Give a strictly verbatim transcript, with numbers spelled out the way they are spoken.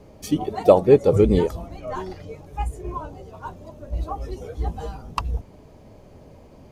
Les filles tardaient à venir.